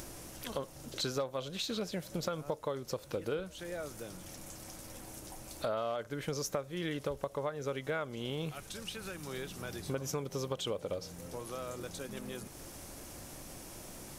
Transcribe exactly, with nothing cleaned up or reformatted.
O, czy zauważyliście, że jesteśmy w tym samym pokoju co wtedy? Przejazdem. A gdybyśmy zostawili to opakowanie z origami... A czym się zajmujesz, Madison? Madison by to zobaczyła teraz. Poza leczeniem nie...